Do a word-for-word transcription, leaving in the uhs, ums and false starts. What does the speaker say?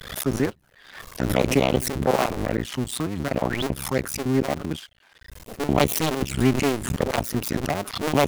refazer. Portanto, vai criar assim várias soluções, dar alguma flexibilidade, mas não vai ser um dispositivo para lá sempre sentados, não vai